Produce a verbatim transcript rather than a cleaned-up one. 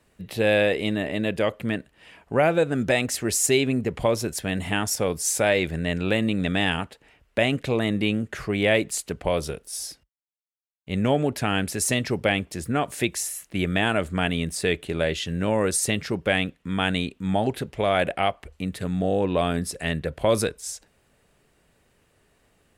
uh, in a, in a document, rather than banks receiving deposits when households save and then lending them out, bank lending creates deposits. In normal times, the central bank does not fix the amount of money in circulation, nor is central bank money multiplied up into more loans and deposits.